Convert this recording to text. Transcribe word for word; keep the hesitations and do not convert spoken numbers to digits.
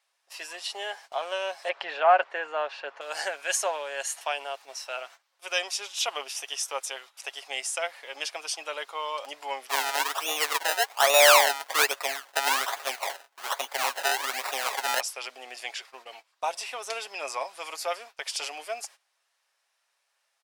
fizycznie, ale jakieś żarty zawsze, to wesoło jest, fajna atmosfera. Wydaje mi się, że trzeba być w takich sytuacjach, w takich miejscach. Mieszkam też niedaleko, nie byłem w Niemczech, ale czuję taką powinność tam pomocy i umocnienia tego miasta, żeby nie mieć większych problemów. Bardziej chyba zależy mi na zoo we Wrocławiu, tak szczerze mówiąc.